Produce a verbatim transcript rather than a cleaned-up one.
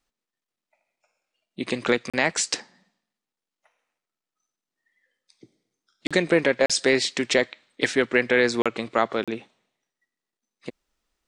You can click next. You can print a test page to check if your printer is working properly.